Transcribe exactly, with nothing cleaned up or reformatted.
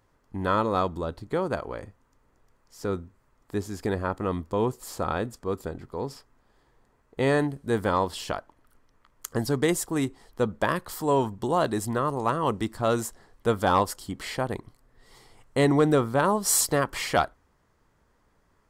not allow blood to go that way. So this is going to happen on both sides, both ventricles, and the valve's shut. And so basically the backflow of blood is not allowed because the valves keep shutting. And when the valves snap shut,